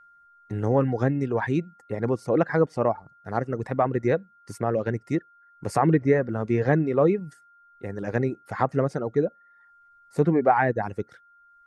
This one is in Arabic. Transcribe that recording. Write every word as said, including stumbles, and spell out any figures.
ان هو المغني الوحيد. يعني بص اقول لك حاجه بصراحه، انا عارف انك بتحب عمرو دياب، تسمع له اغاني كتير، بس عمرو دياب لما بيغني لايف، يعني الاغاني في حفله مثلا او كده، صوته بيبقى عادي على فكره.